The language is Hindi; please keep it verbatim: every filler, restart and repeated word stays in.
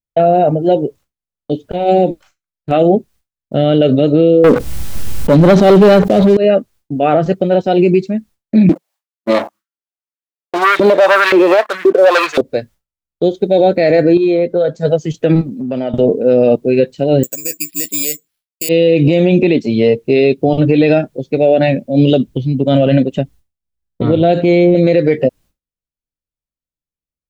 आ, मतलब उसका था वो अ, लगभग पंद्रह साल के आसपास हो गया, बारह से पंद्रह साल के बीच में। हाँ। तो वो उसने पापा को लेके गया कंप्यूटर वाले की शॉप पे। तो उसके पापा कह रहे भाई एक अच्छा सा सिस्टम बना दो, अ, कोई अच्छा सा सिस्टम पे किस लिए चाहिए, कि गेमिंग के लिए चाहिए, कि कौन खेलेगा। उसके पापा ने मतलब उस दुकान वाले ने पूछा, तो बोला कि मेरे बेटे।